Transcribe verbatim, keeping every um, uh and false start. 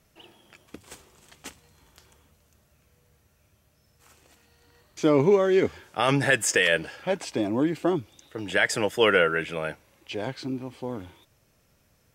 So who are you? I'm Headstand. Headstand, where are you from? From Jacksonville, Florida originally. Jacksonville, Florida.